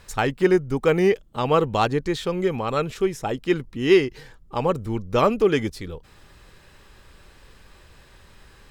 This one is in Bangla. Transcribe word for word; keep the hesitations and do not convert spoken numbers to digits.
সাইকেলের দোকানে আমার বাজেটের সঙ্গে মানানসই সাইকেল পেয়ে আমার দুর্দান্ত লেগেছিল।